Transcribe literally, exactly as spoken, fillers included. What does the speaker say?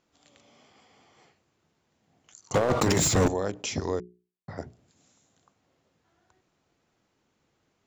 как рисовать человека